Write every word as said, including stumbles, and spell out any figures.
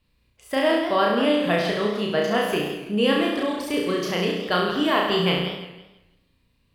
सरल कॉर्नियल घर्षणों की वजह से नियमित रूप से उलझनें कम ही आती हैं।